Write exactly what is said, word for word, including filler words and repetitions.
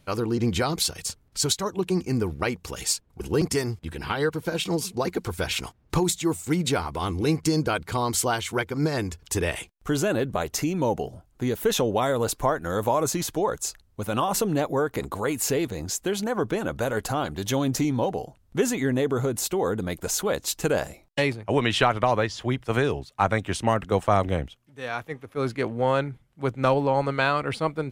other leading job sites. So start looking in the right place. With LinkedIn, you can hire professionals like a professional. Post your free job on linkedin dot com slash recommend today. Presented by T-Mobile, the official wireless partner of Odyssey Sports. With an awesome network and great savings, there's never been a better time to join T-Mobile. Visit your neighborhood store to make the switch today. Amazing. I wouldn't be shocked at all. They sweep the Phils. I think you're smart to go five games. Yeah, I think the Phillies get one with Nola on the mound or something.